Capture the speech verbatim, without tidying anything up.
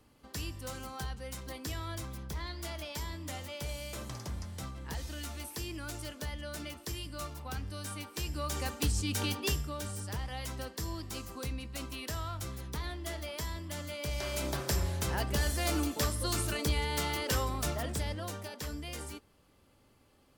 Y tú no hablas spagnolo, andale, andale. Altro il vestino, cervello nel frigo. Quanto sei figo, capisci che dico? Sarà il tattoo di cui mi pentirò. Andale, andale. A casa in un posto straniero, dal cielo cade un desiderio.